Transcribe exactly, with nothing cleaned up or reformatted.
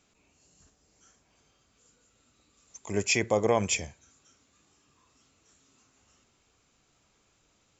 включи погромче